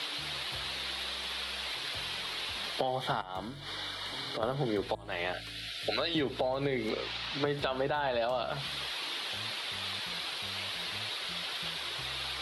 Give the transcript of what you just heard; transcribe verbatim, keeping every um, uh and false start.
ป.สามตอนนั้นผมอยู่ป.ไหนอ่ะผมน่าอยู่ป.หนึ่งไม่จำไม่ได้แล้วอ่ะ